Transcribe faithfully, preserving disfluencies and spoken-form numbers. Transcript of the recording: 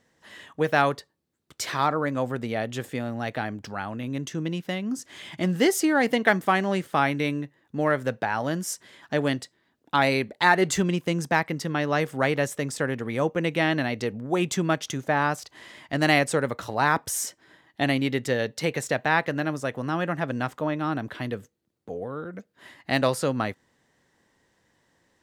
without tottering over the edge of feeling like I'm drowning in too many things. And this year, I think I'm finally finding more of the balance. I went, I added too many things back into my life right as things started to reopen again, and I did way too much too fast. And then I had sort of a collapse, and I needed to take a step back. And then I was like, well, now I don't have enough going on. I'm kind of bored. And also my